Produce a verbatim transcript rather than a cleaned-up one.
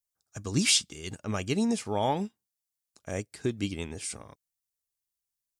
I believe she did. Am I getting this wrong? I could be getting this wrong.